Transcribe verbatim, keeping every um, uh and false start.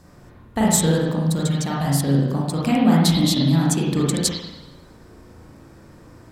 办所有的工作就交办所有的工作，该完成什么样的进度就